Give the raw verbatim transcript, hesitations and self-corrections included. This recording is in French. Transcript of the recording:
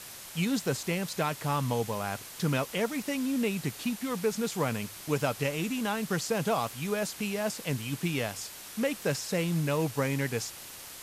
Use the Stamps dot com mobile app to mail everything you need to keep your business running with up to eighty-nine percent off U S P S and U P S. Make the same no-brainer decision.